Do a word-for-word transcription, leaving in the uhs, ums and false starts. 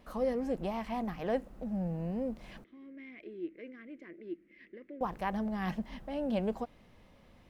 เขาจะรู้สึกแย่แค่ไหนแล้วพ่อแม่อีกงานที่จัดอีกแล้วประวัติการทำงานแม่งเห็นเป็นคน